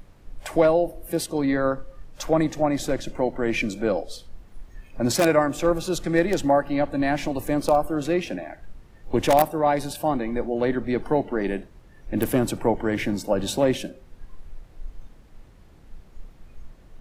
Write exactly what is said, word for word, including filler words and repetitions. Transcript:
twelve fiscal year twenty twenty-six appropriations bills. And the Senate Armed Services Committee is marking up the National Defense Authorization Act, which authorizes funding that will later be appropriated in defense appropriations legislation.